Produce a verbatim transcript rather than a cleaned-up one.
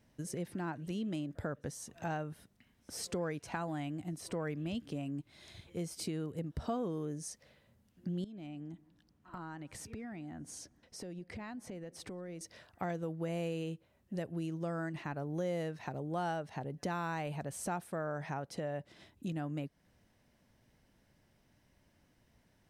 if not the main purpose of storytelling and story making, is to impose meaning on experience. So you can say that stories are the way that we learn how to live, how to love, how to die, how to suffer, how to, you know, make